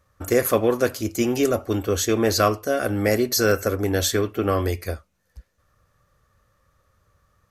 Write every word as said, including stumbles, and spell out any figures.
Manté a favor de qui tingui la puntuació més alta en mèrits de determinació autonòmica.